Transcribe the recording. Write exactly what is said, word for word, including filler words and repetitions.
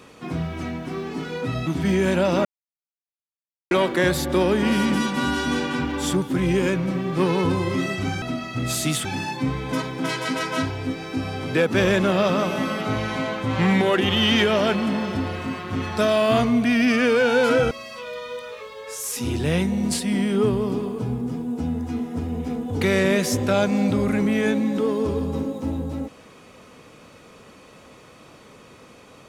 Supiera lo que estoy sufriendo, si su de pena morirían también. Silencio, que están durmiendo.